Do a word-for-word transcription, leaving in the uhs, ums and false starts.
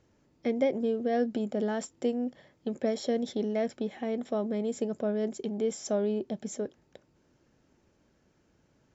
and that may well be the lasting impression he left behind for many Singaporeans in this sorry episode